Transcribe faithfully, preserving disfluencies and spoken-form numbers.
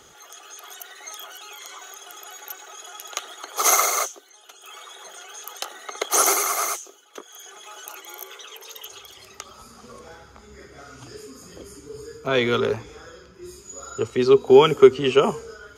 Aí, galera, já fiz o cônico aqui já.